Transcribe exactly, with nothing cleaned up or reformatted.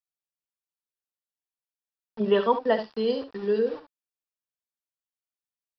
Il est remplacé le